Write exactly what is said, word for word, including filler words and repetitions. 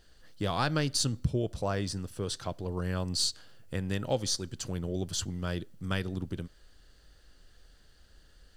Yeah, I made some poor plays in the first couple of rounds, and then obviously between all of us, we made made a little bit of